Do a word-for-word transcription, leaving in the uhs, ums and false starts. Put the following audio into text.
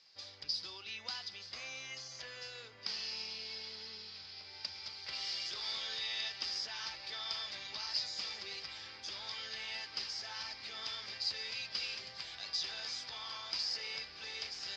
and slowly watch me disappear. Don't let the tide come and wash us away. Don't let the tide come and take me. I just want a safe place to